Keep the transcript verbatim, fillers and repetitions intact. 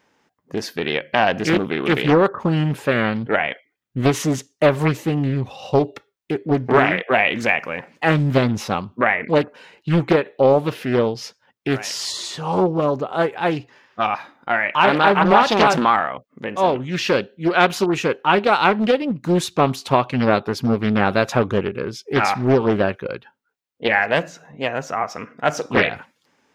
this video, uh, this if, movie would if be. If you're a Queen fan, right, this is everything you hope it would be. Right, right, exactly. And then some. Right. Like, you get all the feels. It's right. so well done. I, I, uh, all right. I, I'm, I'm, I'm watching got, it tomorrow, Vincent. Oh, you should. You absolutely should. I got, I'm getting goosebumps talking about this movie now. That's how good it is. It's uh, really that good. Yeah, that's, yeah, that's awesome. That's great. Yeah.